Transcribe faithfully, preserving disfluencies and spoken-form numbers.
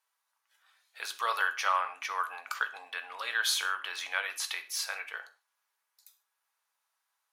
His brother John Jordan Crittenden later served as United States Senator.